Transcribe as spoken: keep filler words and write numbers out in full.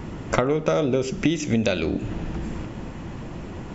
Carlota loves Beef Vindaloo.